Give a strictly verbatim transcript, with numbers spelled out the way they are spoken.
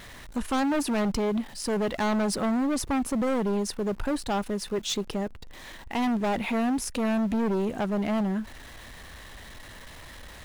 The farm was rented so that Alma's only responsibilities were the post office which she kept, and that harum-scarum beauty of an Anna.